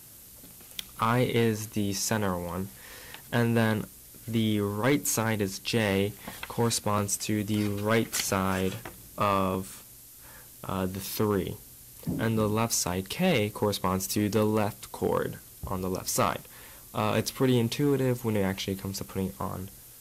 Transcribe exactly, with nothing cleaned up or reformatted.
I is the center one, and then the right side is J, corresponds to the right side of uh, the three, and the left side K corresponds to the left chord on the left side. Uh, it's pretty intuitive when it actually comes to putting on